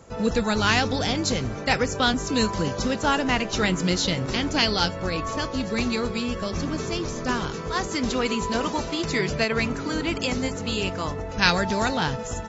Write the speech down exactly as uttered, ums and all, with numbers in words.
With a reliable engine that responds smoothly to its automatic transmission, anti-lock brakes help you bring your vehicle to a safe stop. Plus, enjoy these notable features that are included in this vehicle: power door locks,